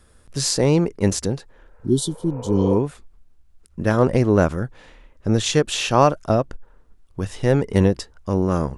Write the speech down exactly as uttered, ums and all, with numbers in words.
The same instant, Lucifer drove down a lever, and the ship shot up with him in it alone.